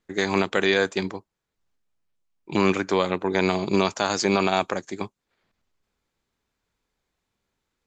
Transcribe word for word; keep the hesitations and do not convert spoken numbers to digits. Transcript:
que es una pérdida de tiempo, un ritual, porque no, no estás haciendo nada práctico.